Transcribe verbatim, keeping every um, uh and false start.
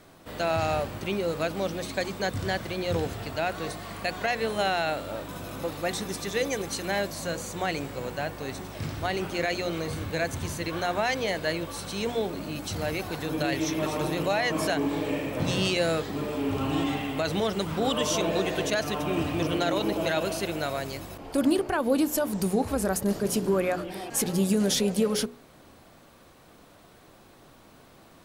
Это трени... возможность ходить на, на тренировки, да, то есть, как правило, большие достижения начинаются с маленького, да, то есть маленькие районные городские соревнования дают стимул, и человек идет дальше, то есть развивается, и, возможно, в будущем будет участвовать в международных мировых соревнованиях. Турнир проводится в двух возрастных категориях. Среди юношей и девушек